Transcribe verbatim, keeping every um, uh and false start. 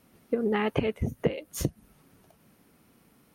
United States